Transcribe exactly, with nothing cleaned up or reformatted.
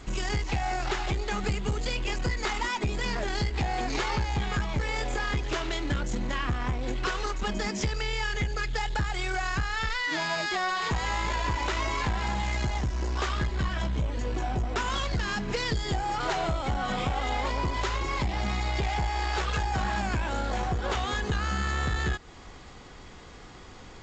Good girl, and don't be bougie, 'cause tonight I need a hood girl. And yeah, my friends ain't coming out tonight. I'ma put the Jimmy on and rock that body right. Yeah, yeah. On my pillow, on my pillow.